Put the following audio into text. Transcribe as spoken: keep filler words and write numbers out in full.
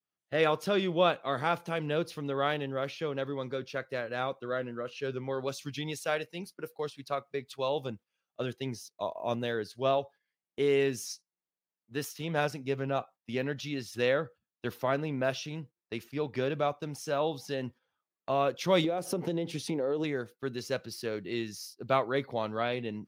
Hey, I'll tell you what, our halftime notes from the Ryan and Rush show, and everyone go check that out, the Ryan and Rush show, the more West Virginia side of things. But of course, we talk Big twelve and other things on there as well, is this team hasn't given up. The energy is there. They're finally meshing. They feel good about themselves. And uh, Troy, you asked something interesting earlier for this episode is about Raekwon, right? And